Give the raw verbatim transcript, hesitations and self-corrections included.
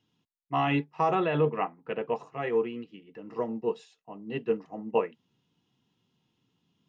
Mae paralelogram gydag ochrau o'r un hyd yn rhombws, ond nid yn rhomboid.